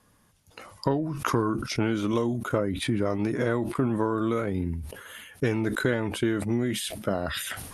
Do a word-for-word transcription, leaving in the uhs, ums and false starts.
Old Kirton is located on the Alpenvorland in the county of Miesbach.